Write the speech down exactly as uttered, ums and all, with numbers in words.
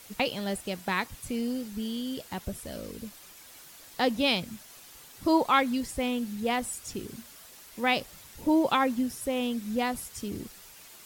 Right, and let's get back to the episode. Again, who are you saying yes to? Right? Who are you saying yes to?